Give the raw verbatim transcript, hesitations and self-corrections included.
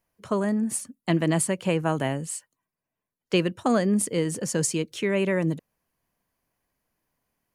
Pullins and Vanessa K. Valdez. David Pullins is Associate Curator in the